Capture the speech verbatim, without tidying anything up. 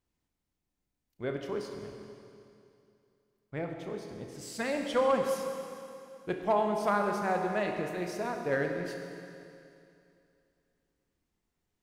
We have a choice to make. We have a choice to make. It's the same choice that Paul and Silas had to make as they sat there in these